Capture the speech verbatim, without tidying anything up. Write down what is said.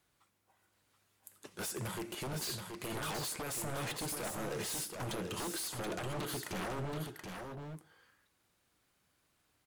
das innere Kind gern rauslassen möchtest, aber es unterdrückst, weil andere glauben,